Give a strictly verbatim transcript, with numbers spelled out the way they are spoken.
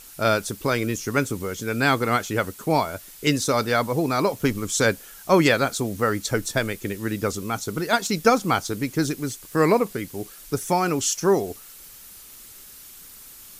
uh, to playing an instrumental version. They're now going to actually have a choir inside the Albert Hall. Now, a lot of people have said, oh, yeah, that's all very totemic and it really doesn't matter. But it actually does matter because it was, for a lot of people, the final straw.